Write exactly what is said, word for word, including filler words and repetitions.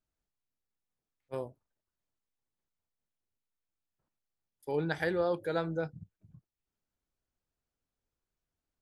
اه. فقلنا حلو قوي الكلام ده.